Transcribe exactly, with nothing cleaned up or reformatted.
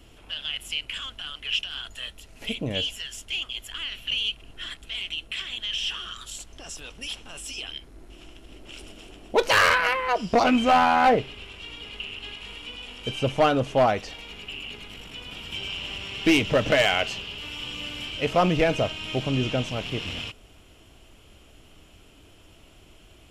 Bereits den Countdown gestartet. Wenn dieses Ding ins All fliegt, hat Veldin keine Chance. Das wird nicht passieren. What's Banzai! It's the final fight. Be prepared. Ich frage mich ernsthaft, wo kommen diese ganzen Raketen her?